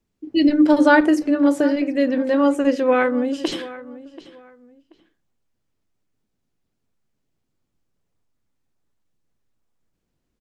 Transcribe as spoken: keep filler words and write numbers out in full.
Gidelim pazartesi günü masaja gidelim. Ne masajı varmış?